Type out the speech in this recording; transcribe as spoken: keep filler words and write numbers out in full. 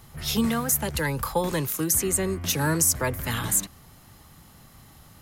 He knows that during cold and flu season, germs spread fast.